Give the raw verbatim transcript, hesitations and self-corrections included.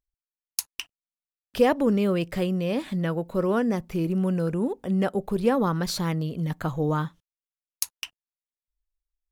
Kiambu nĩ yũĩkaine na gũkorwo na tĩri mũnoru na ũkũria wa macani na kahũa.